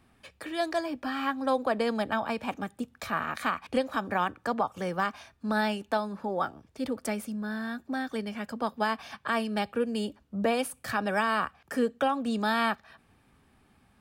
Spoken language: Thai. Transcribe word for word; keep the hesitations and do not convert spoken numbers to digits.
เครื่องก็เลยบางลงกว่าเดิมเหมือนเอา iPad มาติดขาค่ะเรื่องความร้อนก็บอกเลยว่าไม่ต้องห่วงที่ถูกใจสิมากมากเลยนะคะเขาบอกว่า iMac รุ่นนี้ Best Camera คือกล้องดีมาก